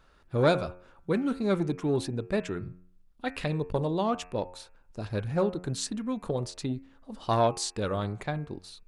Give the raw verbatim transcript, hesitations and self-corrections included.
However, when looking over the drawers in the bedroom, I came upon a large box that had held a considerable quantity of hard stearine candles.